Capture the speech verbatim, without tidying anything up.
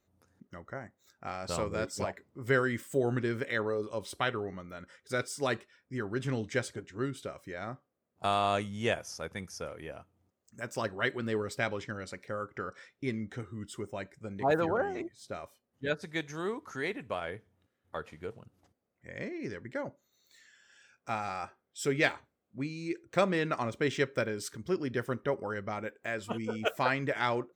Okay. Uh, so, so that's yeah. like very formative era of Spider-Woman then. Because that's like the original Jessica Drew stuff, yeah? Uh, yes, I think so, yeah. That's like right when they were establishing her as a character in cahoots with like the Nick By the Fury way, stuff. Jessica Drew, created by Archie Goodwin. Hey, there we go. Uh, so yeah, we come in on a spaceship that is completely different. Don't worry about it. As we find out